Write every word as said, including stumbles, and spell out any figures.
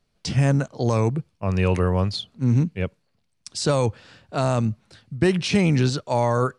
ten lobe. On the older ones. Mm-hmm. Yep. So um, big changes are